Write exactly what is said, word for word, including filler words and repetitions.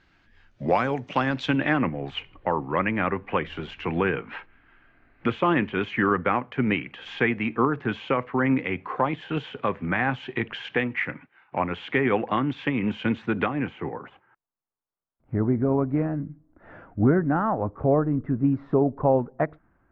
Wild plants and animals are running out of places to live. The scientists you're about to meet say the Earth is suffering a crisis of mass extinction on a scale unseen since the dinosaurs. Here we go again. We're now, according to these so-called experts,